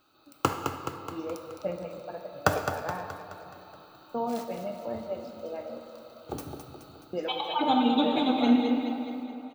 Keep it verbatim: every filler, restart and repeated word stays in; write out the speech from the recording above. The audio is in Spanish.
pide tres meses para terminar de pagar. Todo depende pues de, de la ley. De lo que